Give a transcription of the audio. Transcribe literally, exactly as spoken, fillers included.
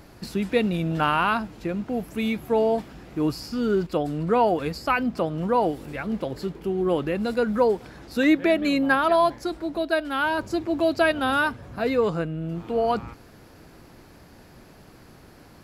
随便你拿，全部 free flow， 有四种肉，诶，三种肉，两种是猪肉，连那个肉随便你拿咯，吃不够再拿，吃不够再拿，还有很多。